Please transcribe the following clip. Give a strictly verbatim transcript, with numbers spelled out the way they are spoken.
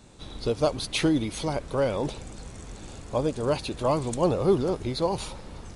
So if that was truly flat ground, I think the Ratchet driver won it. Oh look, he's off.